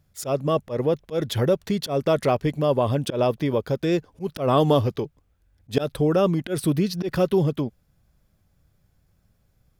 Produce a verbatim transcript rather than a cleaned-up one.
વરસાદમાં પર્વત પર ઝડપથી ચાલતા ટ્રાફિકમાં વાહન ચલાવતી વખતે હું તણાવમાં હતો, જ્યાં થોડા મીટર સુધી જ દેખાતું હતું.